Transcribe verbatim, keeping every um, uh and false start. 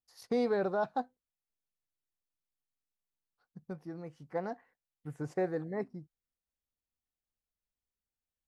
Sí, ¿verdad? Si es mexicana, pues sucede en México.